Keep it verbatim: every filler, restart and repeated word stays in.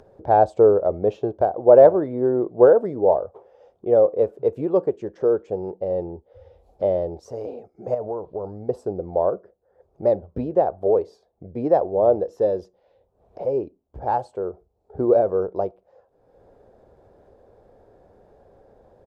pastor, a missions pastor, whatever you, wherever you are, you know, if, if you look at your church and, and, and say, man, we're, we're missing the mark, man, be that voice, be that one that says, hey, pastor, whoever, like,